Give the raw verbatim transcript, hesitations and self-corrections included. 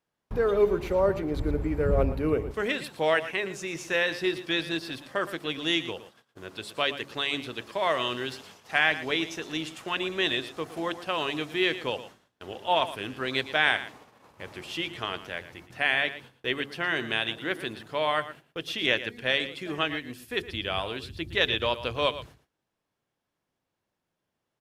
Their overcharging is going to be their undoing. For his part, Hensey says his business is perfectly legal, and that despite the claims of the car owners, TAG waits at least twenty minutes before towing a vehicle and will often bring it back. After she contacted TAG, they returned Maddie Griffin's car, but she had to pay two hundred fifty dollars to get it off the hook.